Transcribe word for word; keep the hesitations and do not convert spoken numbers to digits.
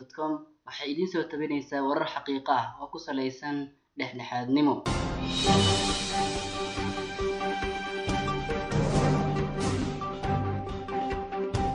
dot com waxay idin soo tabinaysaa warar xaqiiqo ah oo ku saleysan dhexdhexaadnimo.